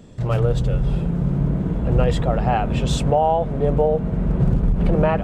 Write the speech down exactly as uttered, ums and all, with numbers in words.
My list of a nice car to have. It's just small, nimble. I can imagine.